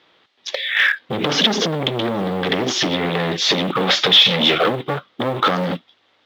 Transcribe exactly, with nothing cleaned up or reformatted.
Непосредственным регионом Греции является Юго-Восточная Европа, Балканы.